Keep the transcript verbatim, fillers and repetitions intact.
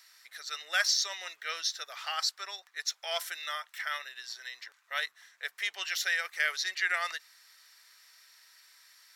Because unless someone goes to the hospital, it's often not counted as an injury, right? If people just say, okay, I was injured on the